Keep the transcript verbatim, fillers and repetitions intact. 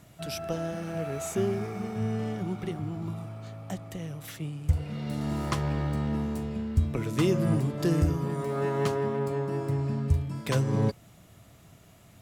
Para sempre, amor, até ao fim, perdido no teu calor.